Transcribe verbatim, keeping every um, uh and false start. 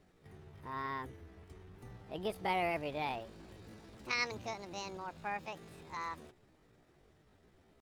Uh, it gets better every day. Timing couldn't have been more perfect. Uh,